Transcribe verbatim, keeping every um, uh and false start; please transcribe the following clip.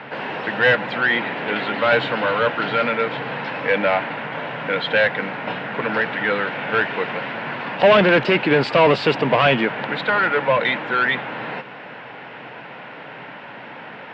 To grab three is advice from our representatives, and uh, in a stack and put them right together very quickly. How long did it take you to install the system behind you? We started at about eight thirty.